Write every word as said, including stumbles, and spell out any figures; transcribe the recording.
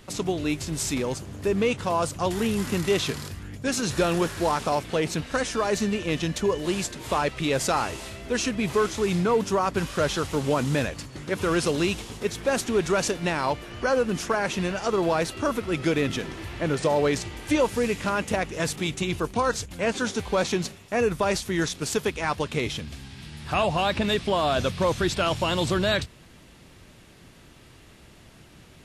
possible leaks and seals that may cause a lean condition. This is done with block-off plates and pressurizing the engine to at least five P S I. There should be virtually no drop in pressure for one minute. If there is a leak, it's best to address it now rather than trashing an otherwise perfectly good engine. And as always, feel free to contact S P T for parts, answers to questions, and advice for your specific application. How high can they fly? The Pro Freestyle Finals are next.